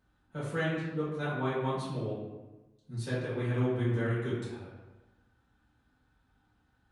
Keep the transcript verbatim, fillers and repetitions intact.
Her friend looked that way once more and said that we had all been very good to her.